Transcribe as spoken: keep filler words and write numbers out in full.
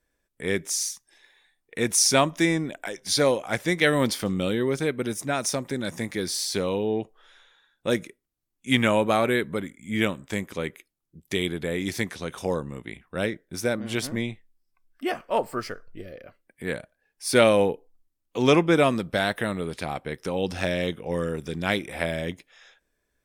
It's it's something. I, so I think everyone's familiar with it, but it's not something I think is so like you know about it, but you don't think like day to day. You think like horror movie, right? Is that mm-hmm. just me? Yeah. Oh, for sure. Yeah, yeah, yeah. So a little bit on the background of the topic: the old hag or the night hag.